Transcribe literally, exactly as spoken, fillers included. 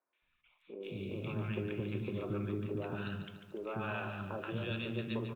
Eh, es una experiencia que seguramente te va, te va a ayudar a entender por